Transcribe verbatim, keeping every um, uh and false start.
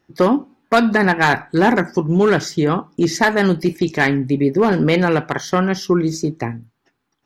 pot denegar la reformulació i s'ha de notificar individualment a la persona sol·licitant.